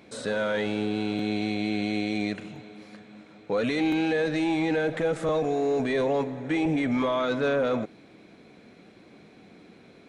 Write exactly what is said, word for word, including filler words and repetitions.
السعير وللذين كفروا بربهم عذاب